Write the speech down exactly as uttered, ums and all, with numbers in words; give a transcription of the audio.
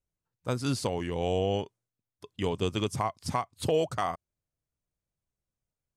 但是手游有的这个插插抽卡